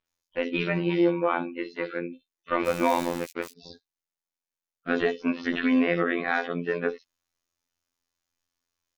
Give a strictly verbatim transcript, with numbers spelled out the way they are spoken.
that even helium one is different from the normal liquids. The distance between neighboring atoms in the